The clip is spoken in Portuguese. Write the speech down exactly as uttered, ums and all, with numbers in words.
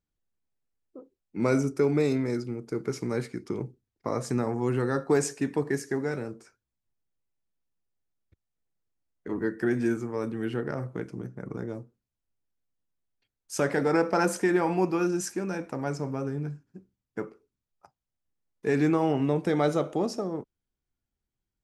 Mas o teu main mesmo, o teu personagem que tu fala assim, não, vou jogar com esse aqui porque esse aqui eu garanto. Eu acredito, o Vladimir jogava com ele também, era legal. Só que agora parece que ele ó, mudou as skills, né? Ele tá mais roubado ainda. Eu- Ele não, não tem mais a poça?